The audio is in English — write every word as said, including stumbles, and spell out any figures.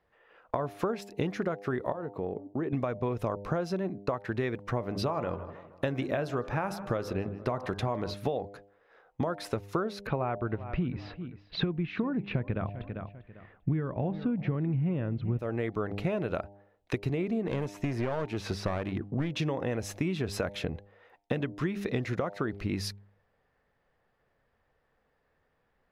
Our first introductory article, written by both our president, Doctor David Provenzano, and the Ezra past president, Doctor Thomas Volk, marks the first collaborative piece, so be sure to check it out. We are also joining hands with our neighbor in Canada, the Canadian Anesthesiologists Society Regional Anesthesia Section, and a brief introductory piece